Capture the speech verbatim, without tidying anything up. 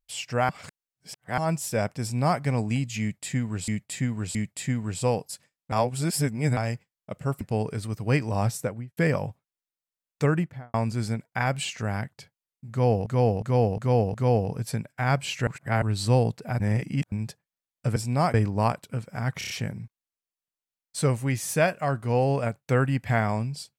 abstract concept is not going to lead you to res- to res- to results. Now, this is a perfect example is with weight loss that we fail. thirty pounds is an abstract goal, goal, goal, goal, goal. It's an abstract result at the end of it's not a lot of action. So if we set our goal at thirty pounds